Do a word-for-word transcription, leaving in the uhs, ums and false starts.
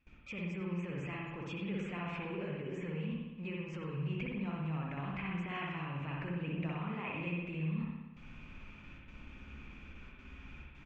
Trần Du dở dang của chiến lược giao phối ở nữ giới, nhưng rồi nghi thức nho nhỏ đó tham gia vào và cơn lính đó lại lên tiếng.